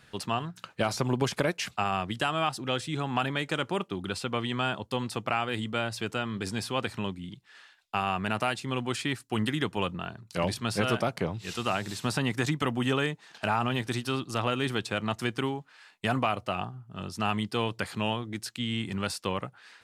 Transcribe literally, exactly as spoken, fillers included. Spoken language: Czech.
Locman. Já jsem Luboš Kreč. A vítáme vás u dalšího Moneymaker Reportu, kde se bavíme o tom, co právě hýbe světem biznisu a technologií. A my natáčíme, Luboši, v pondělí dopoledne. Jo, kdy jsme se, je to tak, jo. Je to tak, když jsme se někteří probudili ráno, někteří to zahlédli již večer na Twitteru. Jan Bárta, známý to technologický investor,